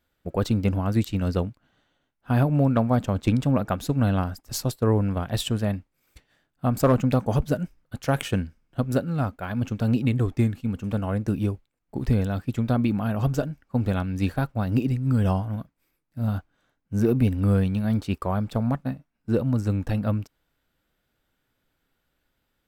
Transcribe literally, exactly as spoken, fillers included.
một quá trình tiến hóa duy trì nó giống. Hai hormone đóng vai trò chính trong loại cảm xúc này là testosterone và estrogen. Um, sau đó chúng ta có hấp dẫn, attraction. Hấp dẫn là cái mà chúng ta nghĩ đến đầu tiên khi mà chúng ta nói đến từ yêu. Cụ thể là khi chúng ta bị một ai đó hấp dẫn, không thể làm gì khác ngoài nghĩ đến người đó, đúng không ạ? À, giữa biển người nhưng anh chỉ có em trong mắt đấy, giữa một rừng thanh âm.